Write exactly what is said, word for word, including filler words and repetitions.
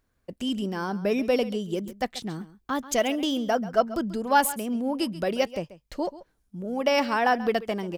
ಪ್ರತಿದಿನ ಬೆಳ್ಬೆಳಗ್ಗೆ ಎದ್ದ್ ತಕ್ಷಣ ಆ ಚರಂಡಿಯಿಂದ ಗಬ್ಬು ದುರ್ವಾಸ್ನೆ ಮೂಗಿಗ್ ಬಡ್ಯತ್ತೆ, ಥು, ಮೂಡೇ ಹಾಳಾಗ್ಬಿಡತ್ತೆ ನಂಗೆ.